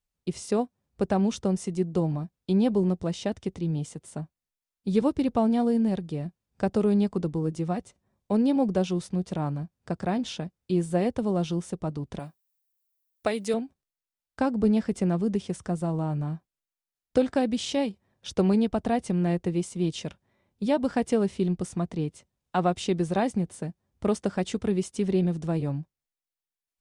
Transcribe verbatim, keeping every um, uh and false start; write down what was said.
И все, потому что он сидит дома и не был на площадке три месяца. Его переполняла энергия, которую некуда было девать, он не мог даже уснуть рано, как раньше, и из-за этого ложился под утро. «Пойдем?» Как бы нехотя на выдохе сказала она. «Только обещай, что мы не потратим на это весь вечер. Я бы хотела фильм посмотреть, а вообще без разницы, просто хочу провести время вдвоем».